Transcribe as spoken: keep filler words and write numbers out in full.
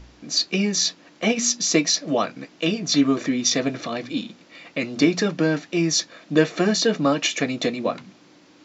is S six one eight zero three seven five E and date of birth is the first of March twenty twenty-one.